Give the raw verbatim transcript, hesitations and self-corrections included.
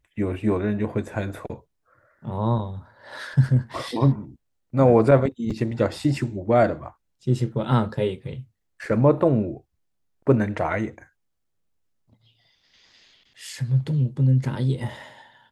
有有的人就会猜错。哦，我那我再问你一些比较稀奇古怪的吧。机器不啊，可以可以。什么动物不能眨眼？什么动物不能眨眼？